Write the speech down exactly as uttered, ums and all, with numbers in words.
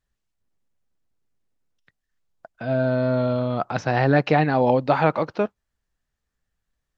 آه، اسهلك يعني او اوضح لك اكتر.